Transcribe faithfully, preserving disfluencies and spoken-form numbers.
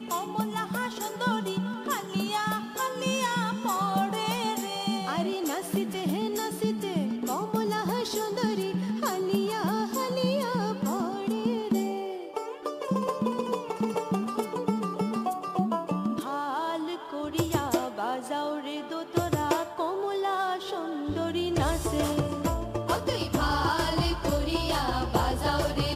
কমলা সুন্দরী হালিয়া হালিয়া পড়ে রে আরে নাচিতে হে নাচিতে কমলা সুন্দরী হালিয়া হালিয়া পড়ে রে ভাল করিয়া বাজাও রে দোতরা কমলা সুন্দরী নাচে তুই ভাল করিয়া বাজাও রে